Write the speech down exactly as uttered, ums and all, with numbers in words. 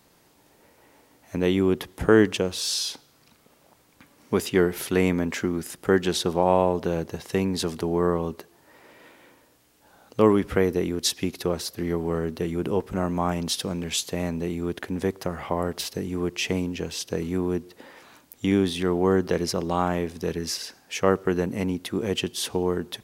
and that you would purge us with your flame and truth, purge us of all the, the things of the world. Lord, we pray that you would speak to us through your word, that you would open our minds to understand, that you would convict our hearts, that you would change us, that you would use your word that is alive, that is sharper than any two-edged sword, to